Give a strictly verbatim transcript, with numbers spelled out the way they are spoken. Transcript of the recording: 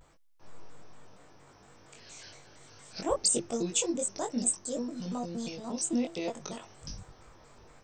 Робзи получил бесплатный скилл молниеносный Эдгар.